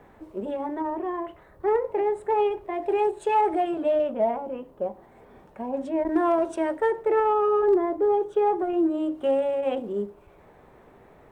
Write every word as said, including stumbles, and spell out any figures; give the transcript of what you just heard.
Vieną aš, antras skaita, trečia gailiai verkia. Kad žinau čia, kad trona duočia vainikėlį.